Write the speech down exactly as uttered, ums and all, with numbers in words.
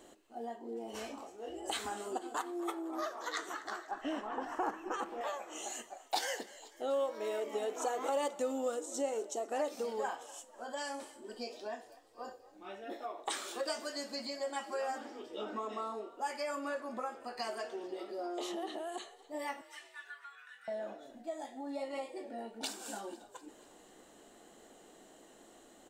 Wala kuya rin. Oh meu Deus, agora é duas, gente, agora é duas. Vou dar um que que é? Mas é top. Eu tava podendo pedir na folha do mamão. Larguei o meu com branco pra casa com o negão. Aquela mulher vai ter branco no chão.